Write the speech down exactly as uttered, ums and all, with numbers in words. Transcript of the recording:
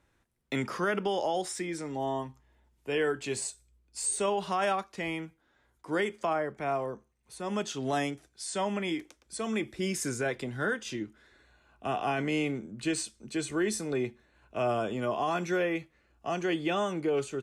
incredible all season long. They are just so high octane, great firepower, so much length, so many so many pieces that can hurt you. Uh, I mean, just just recently, uh, you know, Andre Andre Young goes for